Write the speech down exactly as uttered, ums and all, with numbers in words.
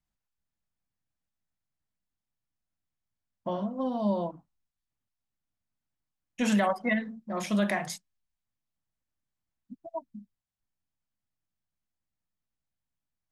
哦，就是聊天聊出的感情。